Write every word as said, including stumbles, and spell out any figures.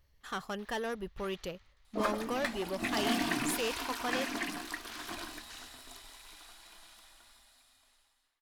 শাসনকালৰ বিপৰীতে বংগৰ ব্যৱসায়ী শেঠসকলে